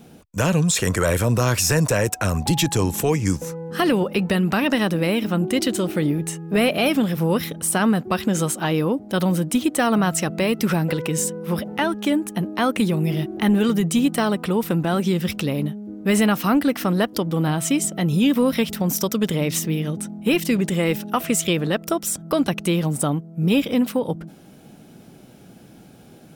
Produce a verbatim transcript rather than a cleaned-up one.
Daarom schenken wij vandaag zendtijd aan Digital for Youth. Hallo, ik ben Barbara de Weijer van Digital for Youth. Wij ijveren ervoor, samen met partners als I O, dat onze digitale maatschappij toegankelijk is voor elk kind en elke jongere en willen de digitale kloof in België verkleinen. Wij zijn afhankelijk van laptopdonaties en hiervoor richten we ons tot de bedrijfswereld. Heeft uw bedrijf afgeschreven laptops? Contacteer ons dan. Meer info op